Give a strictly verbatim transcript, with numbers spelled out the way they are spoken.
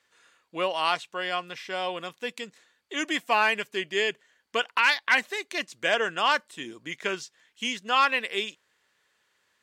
Will Ospreay on the show, and I'm thinking it would be fine if they did, but I, I think it's better not to, because he's not an eight